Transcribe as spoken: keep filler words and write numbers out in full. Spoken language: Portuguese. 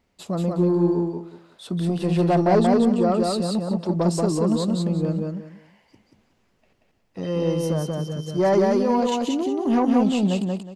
O Flamengo sub vinte vai jogar mais um Mundial esse ano contra o Barcelona, se não me engano. É, exato, exato. E aí eu acho que não realmente, né?